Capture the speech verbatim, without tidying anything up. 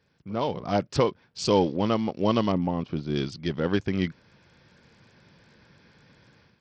No, I told. So one of my, one of my mantras is give everything you